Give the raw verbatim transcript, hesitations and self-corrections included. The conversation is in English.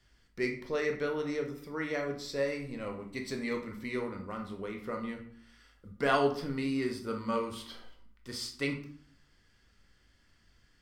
Big playability of the three, I would say. You know, gets in the open field and runs away from you. Bell, to me, is the most distinct